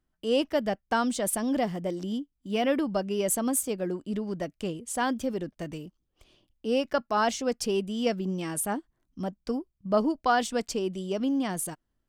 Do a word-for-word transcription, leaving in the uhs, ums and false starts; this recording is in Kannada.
ಏಕ ದತ್ತಾಂಶ ಸಂಗ್ರಹದಲ್ಲಿ ಎರಡು ಬಗೆಯ ಸಮಸ್ಯೆಗಳು ಇರುವುದಕ್ಕೆ ಸಾಧ್ಯವಿರುತ್ತದೆ: ಏಕ ಪಾರ್ಶ್ವಛೇದೀಯ ವಿನ್ಯಾಸ ಮತ್ತು ಬಹು ಪಾರ್ಶ್ವಛೇದೀಯ ವಿನ್ಯಾಸ.